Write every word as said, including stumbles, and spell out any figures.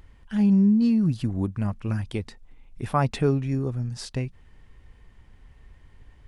I knew you would not like it if I told you of a mistake.